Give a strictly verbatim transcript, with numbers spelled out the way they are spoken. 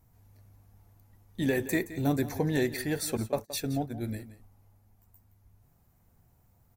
Il a été l'un des premiers à écrire sur le partitionnement des données.